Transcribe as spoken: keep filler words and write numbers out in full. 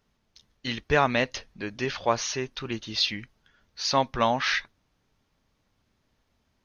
Ils permettent de défroisser tous les tissus, sans planche